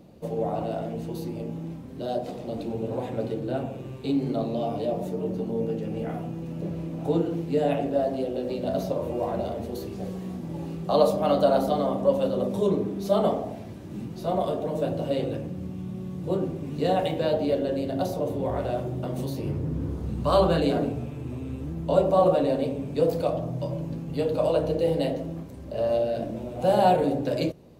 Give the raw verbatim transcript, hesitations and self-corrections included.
على أنفسهم لا تقنطوا من رحمة الله إن الله يغفر الذنوب جميعا قل يا عبادي الذين أسرفوا على أنفسهم. Allah subhanahu wa ta'ala sanoo profeetalle, qul, sano, sanoi profeetta heille, qul ya ibadiya alladhina asrafu ala anfusihim. Palvelijani, oi palvelijani, jotka, jotka olette tehneet ää, vääryyttä